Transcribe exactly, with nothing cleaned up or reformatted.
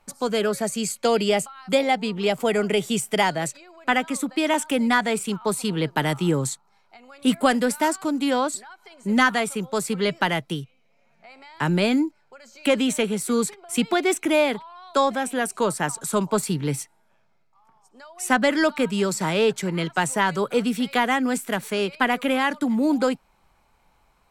poderosas historias de la Biblia fueron registradas para que supieras que nada es imposible para Dios. Y cuando estás con Dios, nada es imposible para ti. Amén. ¿Qué dice Jesús? Si puedes creer, todas las cosas son posibles. Saber lo que Dios ha hecho en el pasado edificará nuestra fe para crear tu mundo y